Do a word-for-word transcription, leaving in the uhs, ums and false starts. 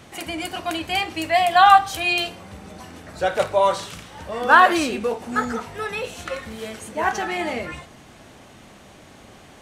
Siete indietro con i tempi, veloci! Sacca posh! Oh, Vai! Ma non esce! Schiaccia bene!